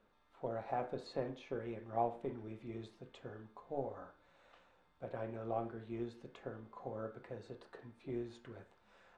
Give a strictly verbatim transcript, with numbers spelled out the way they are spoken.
For a half a century in Rolfing we've used the term core, but I no longer use the term core because it's confused with